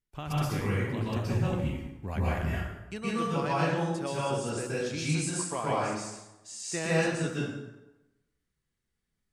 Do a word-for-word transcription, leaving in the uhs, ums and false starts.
Pastor Greg would like to help you right, right now. You know, you know the, the Bible tells us that Jesus Christ stands at the